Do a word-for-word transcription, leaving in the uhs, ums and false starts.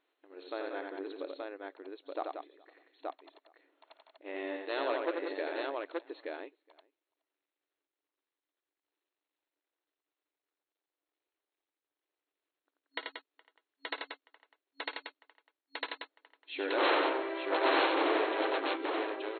I'm going to assign a macro to this button. Assign a macro to this button. Stop music. Stop music. And now when I click this guy, now when I click this guy, sure enough, sure enough,